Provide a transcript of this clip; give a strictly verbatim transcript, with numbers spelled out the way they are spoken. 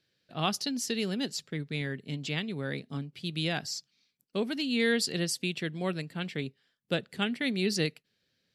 Austin City Limits premiered in January on P B S. Over the years, it has featured more than country, but country music